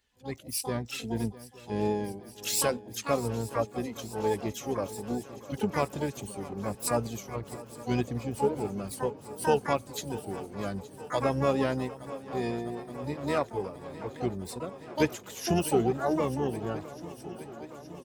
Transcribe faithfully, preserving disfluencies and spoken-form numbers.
Gitmek isteyen kişilerin eee, kişisel çıkar ve menfaatleri için oraya geçiyorlarsa, bu bütün partiler için söylüyorum. Ben sadece şu anki yönetim için söylemiyorum. Ben sol, sol parti için de söylüyorum. Yani adamlar yani eee, ne, ne yapıyorlar yani bakıyorum mesela ve şunu söylüyorum, Allah'ım ne olur yani